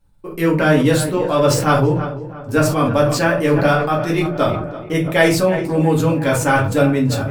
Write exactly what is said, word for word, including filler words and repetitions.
एउटा यस्तो अवस्था हो जसमा बच्चा एउटा अतिरिक्त एक्काइसौँ क्रोमोजोमका साथ जन्मिन्छ।